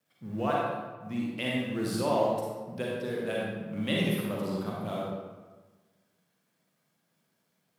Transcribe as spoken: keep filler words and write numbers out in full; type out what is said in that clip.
what the end result that, there, that many different levels of uh,